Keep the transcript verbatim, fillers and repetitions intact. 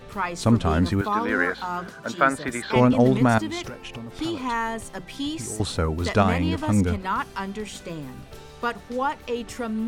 Sometimes he was delirious and fancied he saw an old man stretched on a pallet. He has a peace he also was dying of hunger. Cannot understand. But what a tremendous